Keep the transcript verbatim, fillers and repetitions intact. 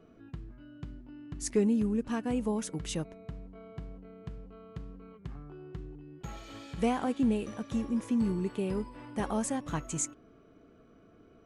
Skønne julepakker i vores Upshop. Vær original og giv en fin julegave, der også er praktisk.